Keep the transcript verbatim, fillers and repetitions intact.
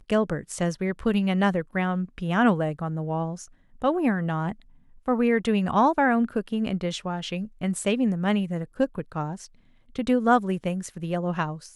Gilbert says we are putting another ground piano leg on the walls, but we are not, for we are doing all of our own cooking and dishwashing and saving the money that a cook would cost to do lovely things for the Yellow House.